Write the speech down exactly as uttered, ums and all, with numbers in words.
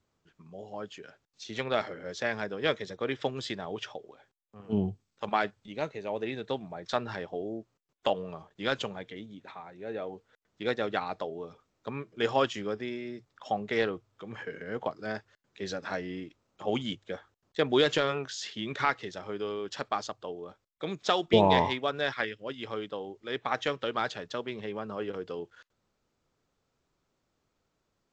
唔好開住啊！始終都係噓噓聲喺度，因為其實嗰啲風扇係好嘈嘅。嗯，同埋而家其實我哋呢度都唔係真係好凍啊，而家仲係幾熱下，而家有而家有廿度啊。咁你開住嗰啲烘機喺度咁噓掘咧，其實係好熱嘅，即係每一張顯卡其實去到七八十度嘅。咁周邊嘅氣温咧係可以去到，你八張對埋一齊，周邊嘅氣温可以去到